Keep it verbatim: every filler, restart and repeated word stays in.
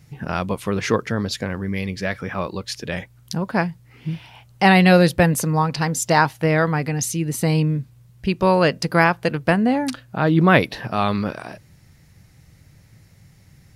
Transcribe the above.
Uh, but for the short term, it's going to remain exactly how it looks today. Okay. Mm-hmm. And I know there's been some longtime staff there. Am I going to see the same people at DeGraff that have been there? Uh, you might. Um,